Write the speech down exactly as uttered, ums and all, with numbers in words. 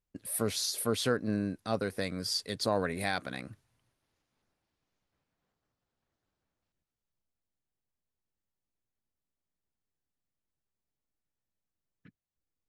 For for certain other things, it's already happening.